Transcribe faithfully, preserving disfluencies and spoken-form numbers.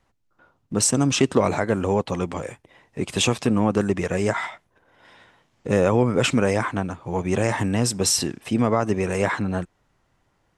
بس انا مشيت له على الحاجة اللي هو طالبها يعني. اكتشفت ان هو ده اللي بيريح. آه، هو مبيبقاش مريحنا انا، هو بيريح الناس، بس فيما بعد بيريحنا انا.